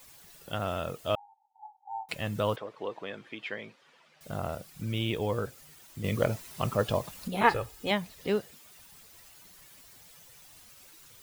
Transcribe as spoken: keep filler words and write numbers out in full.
uh, uh, and Bellator Colloquium featuring uh, me or me and Greta on Card Talk. Yeah, so. yeah, do it.